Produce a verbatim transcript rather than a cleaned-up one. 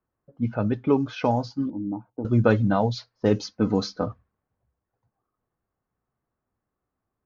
die Vermittlungschancen und macht darüber hinaus selbstbewusster.